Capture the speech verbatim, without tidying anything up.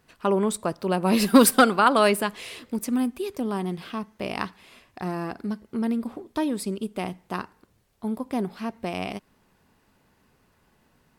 haluan uskoa, että tulevaisuus on valoisa, mutta semmoinen tietynlainen häpeä. Ää, mä mä niinku tajusin itse, että on kokenut häpeä